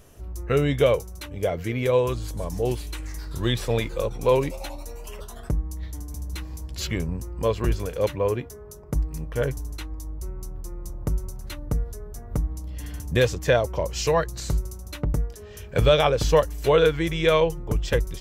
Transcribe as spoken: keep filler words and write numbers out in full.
Here we go. We got videos. It's my most recently uploaded. Excuse me. Most recently uploaded. Okay. There's a tab called Shorts. If I got a short for the video, go check the